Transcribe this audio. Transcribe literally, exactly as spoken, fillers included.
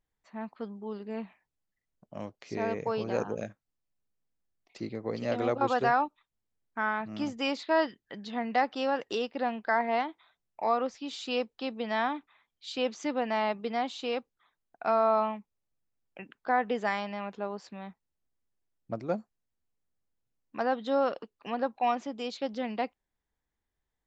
हाँ, खुद भूल गए। ओके। चलो कोई हो ना। जाता है। ठीक है, कोई नहीं, ठीक है, मेरे अगला को पूछ ले। बताओ। हाँ, हम्म। किस देश का झंडा केवल एक रंग का है और उसकी शेप के बिना, शेप से बना है, बिना शेप आ, का डिजाइन है मतलब उसमें। मतलब। मतलब जो, मतलब कौन से देश का झंडा